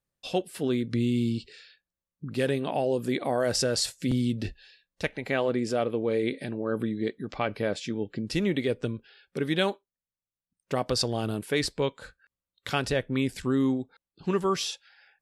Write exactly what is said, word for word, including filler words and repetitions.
hopefully be getting all of the R S S feed technicalities out of the way, and wherever you get your podcasts, you will continue to get them. But if you don't, drop us a line on Facebook, contact me through Hooniverse,